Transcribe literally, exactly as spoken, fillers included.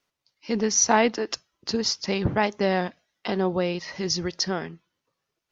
He decided to stay right there and await his return.